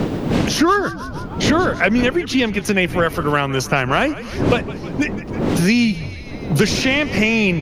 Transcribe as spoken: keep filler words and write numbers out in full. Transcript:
Sure, sure. I mean, every G M gets an A for effort around this time, right? But the the, the champagne